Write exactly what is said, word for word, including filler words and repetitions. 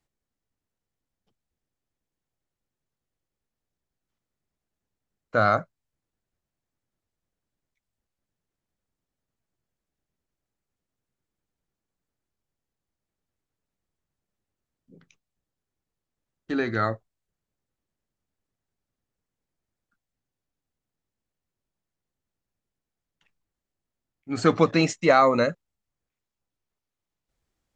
Tá. Que legal. No seu potencial, né?